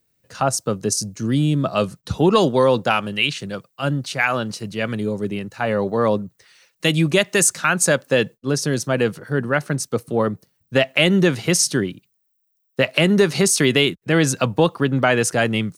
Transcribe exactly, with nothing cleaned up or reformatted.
cusp of this dream of total world domination, of unchallenged hegemony over the entire world, that you get this concept that listeners might have heard referenced before, the end of history. The end of history. They, there is a book written by this guy named